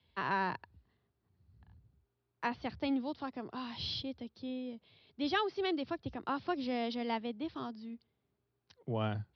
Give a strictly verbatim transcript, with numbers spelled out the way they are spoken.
à, à certains niveaux de faire comme « Ah, shit, OK. » Des gens aussi, même des fois, que t'es comme « Ah, fuck, je, je l'avais défendu. » Ouais.